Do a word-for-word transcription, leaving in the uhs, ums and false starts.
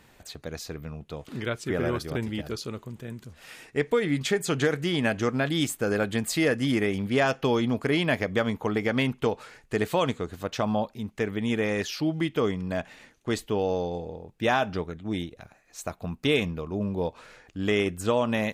Grazie per essere venuto. Grazie per il vostro invito, sono contento. E poi Vincenzo Giardina, giornalista dell'agenzia Dire, inviato in Ucraina, che abbiamo in collegamento telefonico, che facciamo intervenire subito in questo viaggio che lui sta compiendo lungo le zone